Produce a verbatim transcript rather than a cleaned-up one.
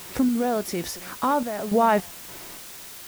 from relatives, other wife